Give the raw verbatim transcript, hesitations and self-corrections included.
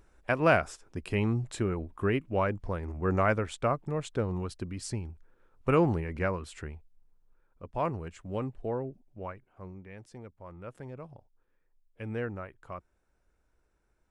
At last they came to a great wide plain, where neither stock nor stone was to be seen, but only a gallows tree, upon which one poor wight hung dancing upon nothing at all. And there night caught